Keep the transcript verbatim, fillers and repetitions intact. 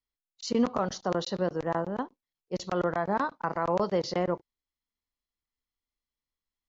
Si no consta la seva durada, es valorarà a raó de zero.